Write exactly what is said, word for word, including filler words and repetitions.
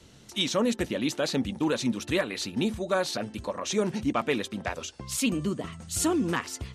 Y son especialistas en pinturas industriales, ignífugas, anticorrosión y papeles pintados. Sin duda, son más.